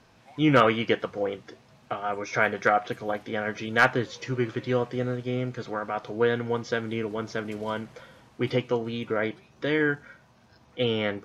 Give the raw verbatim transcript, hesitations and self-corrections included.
you know, you get the point. Uh, I was trying to drop to collect the energy. Not that it's too big of a deal at the end of the game, because we're about to win one seventy to one seventy-one. We take the lead right there, and